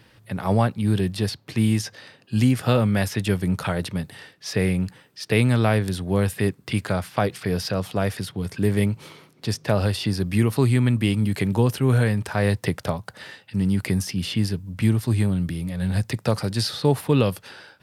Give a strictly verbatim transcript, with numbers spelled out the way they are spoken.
And I want you to just please leave her a message of encouragement saying, staying alive is worth it. Tika, fight for yourself. Life is worth living. Just tell her she's a beautiful human being. You can go through her entire TikTok and then you can see she's a beautiful human being. And then her TikToks are just so full of